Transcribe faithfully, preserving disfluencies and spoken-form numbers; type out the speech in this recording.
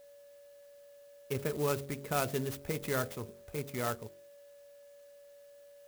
if it was because in this patriarchal patriarchal